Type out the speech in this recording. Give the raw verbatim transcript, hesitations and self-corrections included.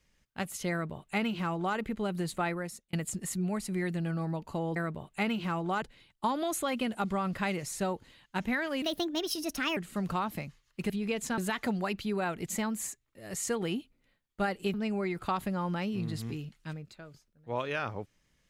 That's terrible. Anyhow, a lot of people have this virus, and it's, it's more severe than a normal cold. Terrible. Anyhow, a lot, almost like an, a bronchitis. So apparently they think maybe she's just tired from coughing. Because if you get some, that can wipe you out. It sounds uh, silly, but if something where you're coughing all night, you mm-hmm. just be, I mean, toast. Well, yeah.